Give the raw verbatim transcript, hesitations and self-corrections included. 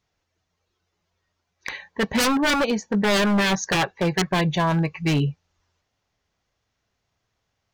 The Penguin is the band mascot favored by John McVie.